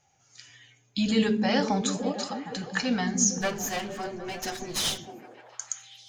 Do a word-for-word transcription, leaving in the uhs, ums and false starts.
Il est le père, entre autres, de Clemens Wenzel von Metternich.